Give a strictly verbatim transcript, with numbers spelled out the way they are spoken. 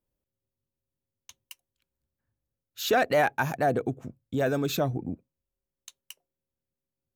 Sha ɗaya a haɗa da uku ya zama sha huɗu.